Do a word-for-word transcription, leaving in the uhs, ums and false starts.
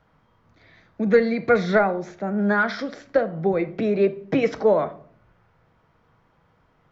Удали, пожалуйста, нашу с тобой переписку.